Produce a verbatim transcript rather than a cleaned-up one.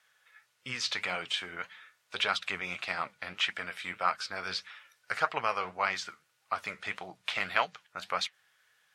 is to go to the Just Giving account and chip in a few bucks. Now, there's a couple of other ways that I think people can help, I suppose.